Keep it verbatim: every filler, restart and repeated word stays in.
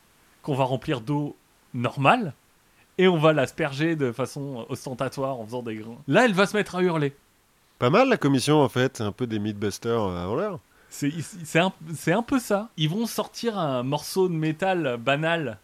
qu'on va remplir d'eau normale et on va l'asperger de façon ostentatoire en faisant des grains. Là, elle va se mettre à hurler. Pas mal la commission en fait, c'est un peu des Mythbusters avant l'heure. C'est, c'est, un, c'est un peu ça. Ils vont sortir un morceau de métal banal